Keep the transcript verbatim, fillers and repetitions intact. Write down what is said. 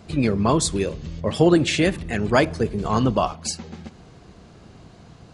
your mouse wheel or holding Shift and right-clicking on the box.